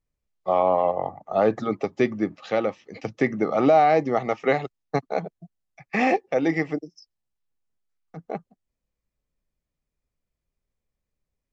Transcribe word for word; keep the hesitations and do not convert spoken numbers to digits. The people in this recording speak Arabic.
اه قالت له انت بتكذب خلف، انت بتكذب، قال لها عادي ما احنا في رحله. خليكي في.